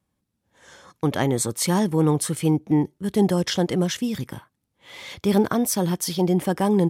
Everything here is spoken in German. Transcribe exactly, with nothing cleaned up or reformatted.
Und eine Sozialwohnung zu finden, wird in Deutschland immer schwieriger. Deren Anzahl hat sich in den vergangenen